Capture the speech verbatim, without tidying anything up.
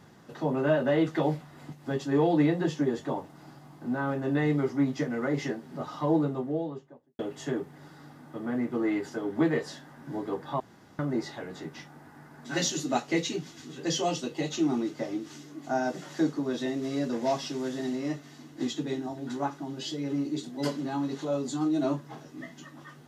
the corner there, they've gone. Virtually all the industry has gone. And now in the name of regeneration, the hole in the wall has got to go too. But many believe that with it will go part of the family's heritage. This was the back kitchen. This was the kitchen when we came. Uh, the cooker was in here, the washer was in here. There used to be an old rack on the ceiling. It used to pull up and down with your clothes on, you know.